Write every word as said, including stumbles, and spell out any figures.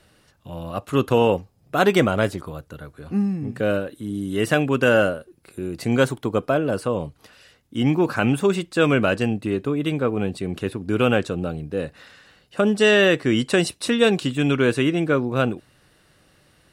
어, 앞으로 더 빠르게 많아질 것 같더라고요. 음. 그러니까 이 예상보다 그 증가 속도가 빨라서 인구 감소 시점을 맞은 뒤에도 일 인 가구는 지금 계속 늘어날 전망인데 현재 그 이천십칠 년 기준으로 해서 일 인 가구가 한